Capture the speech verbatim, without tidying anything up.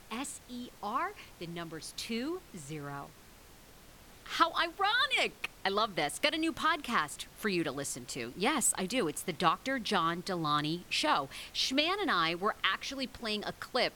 S E R, the numbers two, zero. How ironic! I love this. Got a new podcast for you to listen to. Yes, I do. It's the Doctor John Delaney Show. Schman and I were actually playing a clip